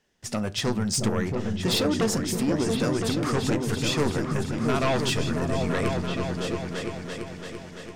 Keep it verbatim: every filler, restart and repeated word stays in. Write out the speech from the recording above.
on a children's story, the show doesn't feel as though it's appropriate for children. Not all children, at any rate.